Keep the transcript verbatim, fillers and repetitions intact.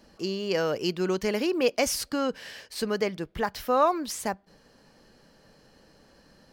et, euh, et de l'hôtellerie. Mais est-ce que ce modèle de plateforme, ça